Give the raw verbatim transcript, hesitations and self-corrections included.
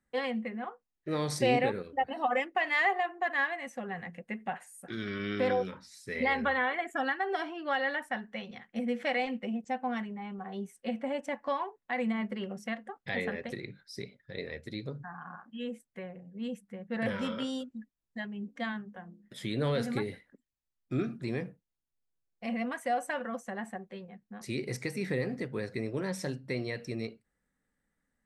obviamente, ¿no? No, sí, Pero pero la mejor empanada es la empanada venezolana, ¿qué te pasa? mm, Pero no la sé. empanada venezolana no es igual a la salteña, es diferente, es hecha con harina de maíz. Esta es hecha con harina de trigo, ¿cierto? La Harina de salteña. trigo, sí, harina de trigo. Ah, viste, viste, pero es Ah, divina, o sea, me encanta. sí, no, Es es demasiado, que... ¿Mm? Dime. es demasiado sabrosa la salteña, ¿no? Sí, es que es diferente, pues, que ninguna salteña tiene